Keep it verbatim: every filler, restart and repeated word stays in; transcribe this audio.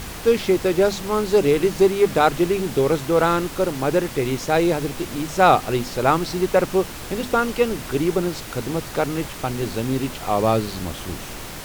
تہٕ شیٚتأجی ہَس منٛز ریلہِ ذٔریعہٕ دارجلنگ دورس دوران کٔر مدر ٹریسایہ حضرت عیسیٰ علیہ السلام سٕنٛدِ طرفہٕ ہندوستان کٮ۪ن غریبن ہٕنٛز خدمت کرنٕچ پننہِ ضمیرٕچ آواز محسوس۔